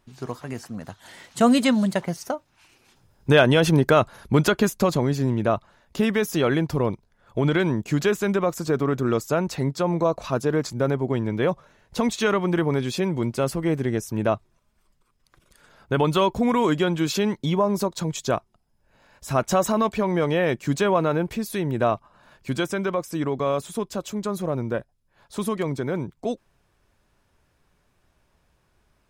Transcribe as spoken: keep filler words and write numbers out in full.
드리도록 하겠습니다. 정희진 문자캐스터. 네, 안녕하십니까. 문자캐스터 정희진입니다. 케이비에스 열린 토론. 오늘은 규제 샌드박스 제도를 둘러싼 쟁점과 과제를 진단해보고 있는데요. 청취자 여러분들이 보내주신 문자 소개해드리겠습니다. 네, 먼저 콩으로 의견 주신 이왕석 청취자. 사 차 산업혁명에 규제 완화는 필수입니다. 규제 샌드박스 일 호가 수소차 충전소라는데 수소 경제는 꼭